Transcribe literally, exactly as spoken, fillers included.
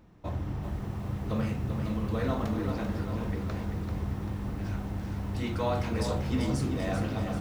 ก็ไม่เห็นก็ไม่เห็นไว้เรามันไว้เรากันเราเป็นนะครับที่ก็ทำในส่วนที่ดีที่สุดแล้วนะครับ